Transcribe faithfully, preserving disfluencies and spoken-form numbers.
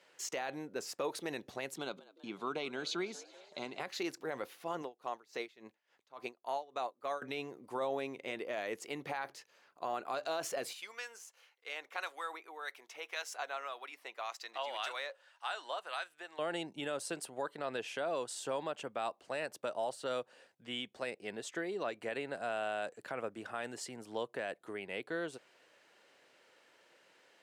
Stadden, the spokesman and plantsman of Everde Nurseries. And actually, it's, we're going to have a fun little conversation talking all about gardening, growing, and uh, its impact on uh, us as humans, and kind of where we where it can take us. I don't know. What do you think, Austin? Did oh, you enjoy I, it? I love it. I've been learning, you know, since working on this show, so much about plants, but also the plant industry, like getting a kind of a behind-the-scenes look at Green Acres.